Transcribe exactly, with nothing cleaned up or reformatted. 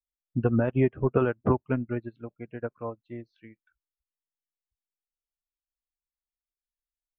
The Marriott Hotel at Brooklyn Bridge is located across J Street.